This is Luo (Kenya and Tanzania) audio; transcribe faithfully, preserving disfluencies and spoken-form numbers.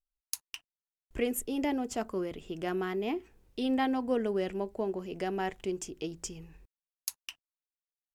Prince Indah nochako wer higa mane? Indah nogolo wer mokwongo higa mar twenty eighteen.